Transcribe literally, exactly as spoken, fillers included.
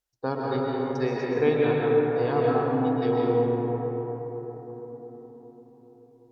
Tarde se estrena Te amo y te odio.